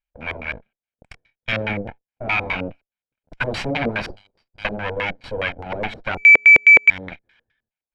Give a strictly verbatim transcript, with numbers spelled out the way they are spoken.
And um, I was thinking this, I relate to like lifestyle and